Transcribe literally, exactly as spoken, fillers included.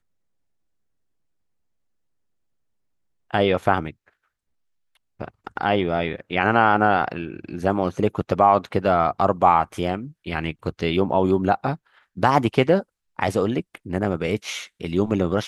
ايوه فاهمك. ف- ايوه ايوه، يعني انا انا ال- زي ما قلت لك كنت بقعد كده اربع ايام، يعني كنت يوم او يوم لا. بعد كده عايز اقول لك ان انا ما بقتش اليوم اللي ما بروحش